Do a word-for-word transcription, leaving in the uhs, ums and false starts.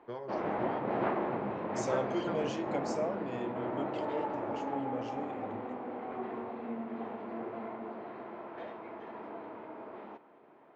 D'accord, je vois. Et C'est un ça peu ça imagé comme ça, mais le l'upgrade est vachement imagé et donc